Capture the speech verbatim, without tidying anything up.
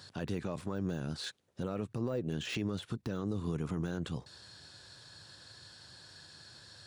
I take off my mask, and out of politeness she must put down the hood of her mantle.